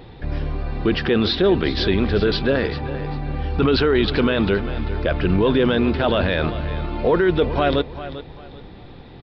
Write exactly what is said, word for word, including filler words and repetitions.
which can still be seen to this day. The Missouri's commander, Captain William N. Callahan, ordered the pilot